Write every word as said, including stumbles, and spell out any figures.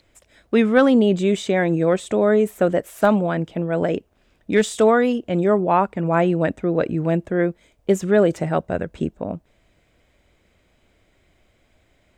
We really need you sharing your stories so that someone can relate. Your story and your walk and why you went through what you went through is really to help other people.